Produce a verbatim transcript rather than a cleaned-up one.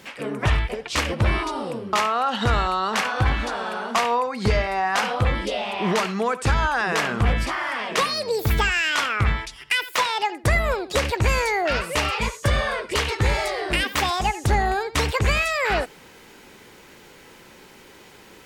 Uh-huh. Uh-huh. Oh yeah. Oh yeah. One more time. One more time. Baby style. I said a boom, peekaboo. I said a boom, peekaboo. I said a boom, peekaboo.